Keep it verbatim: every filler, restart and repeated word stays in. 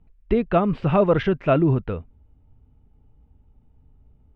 ते काम सहा वर्ष चालू होतं.